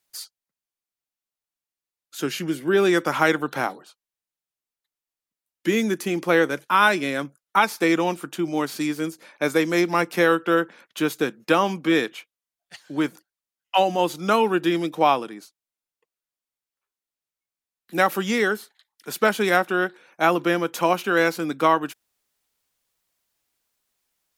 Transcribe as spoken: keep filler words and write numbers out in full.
So she was really at the height of her powers. Being the team player that I am, I stayed on for two more seasons as they made my character just a dumb bitch with almost no redeeming qualities. Now, for years, especially after Alabama tossed your ass in the garbage